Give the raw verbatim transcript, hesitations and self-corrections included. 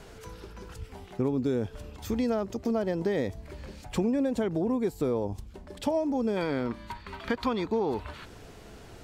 여러분들 수리남 뚜꾸나리인데 종류는 잘 모르겠어요. 처음 보는 패턴이고